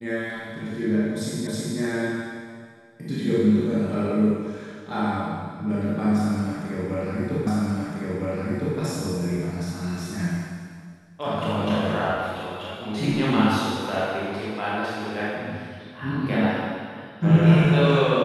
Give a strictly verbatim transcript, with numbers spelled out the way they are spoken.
kemudian musiknya itu juga bentuknya lalu uh, bulan depan sama tiga bulan itu sama tiga bulan itu pas tuh lagi panas-panasnya. Oh cocok berarti cocok musiknya masuk berarti musim panas itu kan. Enggak lah. Itu